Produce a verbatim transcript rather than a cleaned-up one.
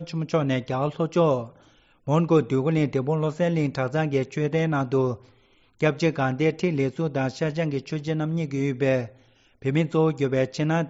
chumchone gal socho mongo dugone debon loselin tazange chwede na do gyabje gande ti leso da shajang ge chujenam ni gyube peminzo gyobe chena